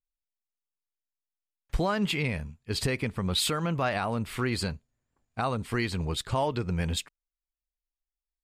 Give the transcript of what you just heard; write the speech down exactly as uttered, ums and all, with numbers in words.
Plunge In is taken from a sermon by Alan Friesen. Alan Friesen was called to the ministry